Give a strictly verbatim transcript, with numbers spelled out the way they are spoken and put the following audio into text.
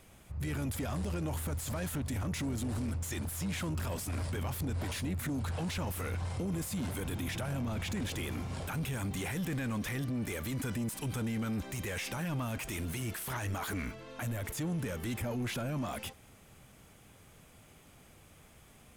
Während wir andere noch verzweifelt die Handschuhe suchen, sind Sie schon draußen, bewaffnet mit Schneepflug und Schaufel. Ohne Sie würde die Steiermark stillstehen. Danke an die Heldinnen und Helden der Winterdienstunternehmen, die der Steiermark den Weg frei machen. Eine Aktion der W K O Steiermark.